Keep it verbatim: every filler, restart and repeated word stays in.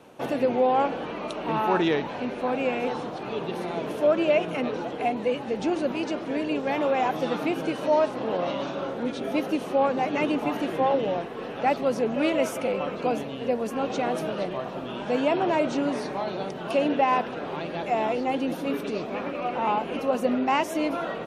After the war, in forty-eight. Uh, in forty-eight. forty-eight, and and the, the Jews of Egypt really ran away after the fifty-fourth war, which fifty-four, nineteen fifty-four war. That was a real escape because there was no chance for them. The Yemenite Jews came back uh, in nineteen fifty. Uh, it was a massive